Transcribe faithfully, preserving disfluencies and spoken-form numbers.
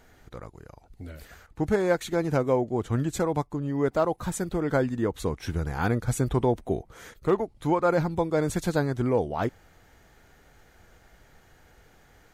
더라고요. 네. 부페 예약 시간이 다가오고 전기차로 바꾼 이후에 따로 카센터를 갈 일이 없어 주변에 아는 카센터도 없고 결국 두어 달에 한 번 가는 세차장에 들러 와이